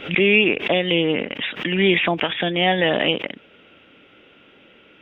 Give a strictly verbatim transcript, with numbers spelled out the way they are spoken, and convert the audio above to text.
Lui, elle est, lui et son personnel est